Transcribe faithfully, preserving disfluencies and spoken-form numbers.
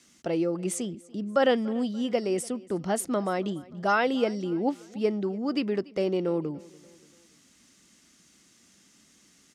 ಪ್ರಯೋಗಿಸಿ ಇಬ್ಬರನ್ನೂ ಈಗಲೇ ಸುಟ್ಟು ಭಸ್ಮ ಮಾಡಿ ಗಾಳಿಯಲ್ಲಿ ಉಫ್ ಎಂದು ಊದಿ ಬಿಡುತ್ತೇನೆ ನೋಡು.